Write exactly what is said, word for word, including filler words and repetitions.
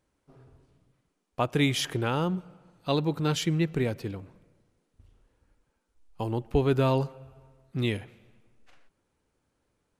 Patríš k nám, alebo k našim nepriateľom? A on odpovedal, nie.